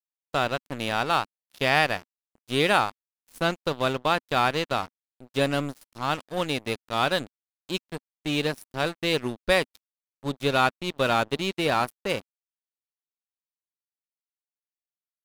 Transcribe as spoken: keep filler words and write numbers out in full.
ता रक्खने आह्‌ला शैह्‌र ऐ, जेह्‌ड़ा संत वल्लभाचार्य दा जनम-स्थान होने दे कारण इक तीर्थ-स्थल दे रूपै च गुजराती बरादरी दे आस्तै